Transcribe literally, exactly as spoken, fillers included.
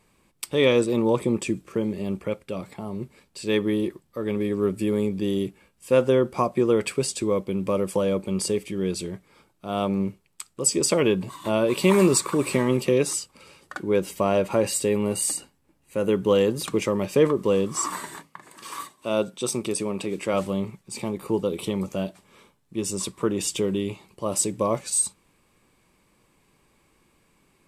Hey guys, and welcome to prim and prep dot com. Today we are going to be reviewing the Feather Popular Twist to Open Butterfly Open Safety Razor. Um, let's get started. Uh, it came in this cool carrying case with five high stainless feather blades, which are my favorite blades. Uh, just in case you want to take it traveling, it's kind of cool that it came with that, because it's a pretty sturdy plastic box.